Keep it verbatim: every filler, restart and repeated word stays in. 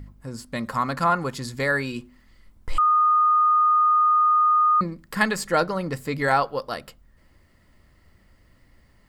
has been Comic-Con, which is very p- kind of struggling to figure out what like